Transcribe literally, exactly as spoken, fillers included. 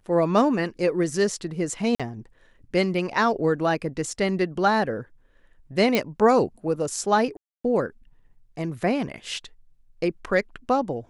For a moment it resisted his hand, bending outward like a distended bladder. Then it broke with a slight report and vanished, a pricked bubble.